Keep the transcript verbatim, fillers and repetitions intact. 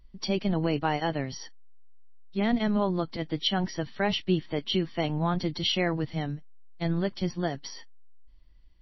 taken away by others. Yan Mo looked at the chunks of fresh beef that Zhu Feng wanted to share with him, and licked his lips.